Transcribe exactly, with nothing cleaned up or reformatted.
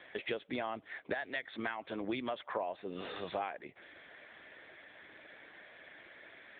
It's just beyond that next mountain we must cross as a society.